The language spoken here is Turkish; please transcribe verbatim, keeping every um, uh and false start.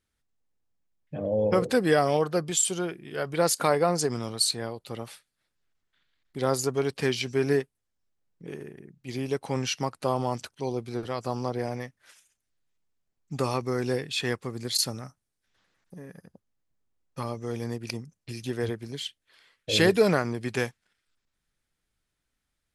Yani Tabii o tabii, yani orada bir sürü, ya biraz kaygan zemin orası ya, o taraf. Biraz da böyle tecrübeli e, biriyle konuşmak daha mantıklı olabilir. Adamlar yani daha böyle şey yapabilir sana. E, Daha böyle ne bileyim bilgi verebilir. Şey de evet. önemli bir de.